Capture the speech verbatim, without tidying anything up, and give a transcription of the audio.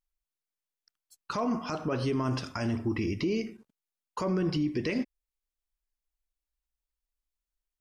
Kaum hat mal jemand eine gute Idee, kommen die Bedenken